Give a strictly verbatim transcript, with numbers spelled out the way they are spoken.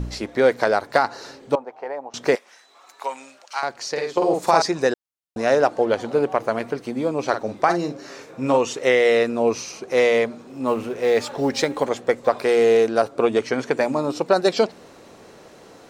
municipio de Calarcá, donde queremos que con acceso fácil de la comunidad de la población del departamento del Quindío nos acompañen, nos, eh, nos, eh, nos eh, escuchen con respecto a que las proyecciones que tenemos en nuestro plan de acción.